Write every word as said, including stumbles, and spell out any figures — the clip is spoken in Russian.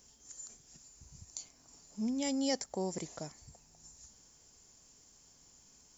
у меня нет коврика